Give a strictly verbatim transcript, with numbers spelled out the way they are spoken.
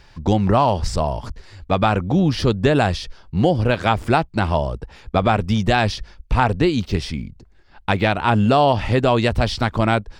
گمراه ساخت و بر گوش و دلش مهر غفلت نهاد و بر دیدش پرده ای کشید. اگر الله هدایتش نکند